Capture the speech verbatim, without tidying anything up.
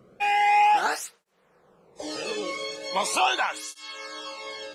Was? Was soll das?